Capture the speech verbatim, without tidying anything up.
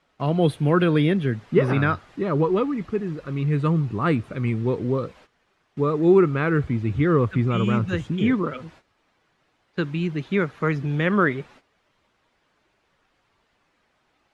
almost mortally injured. Yeah. Is he not? Yeah. What what would he put his? I mean, his own life. I mean, what what what what would it matter if he's a hero if to he's not around to see hero. it? To be the hero for his memory.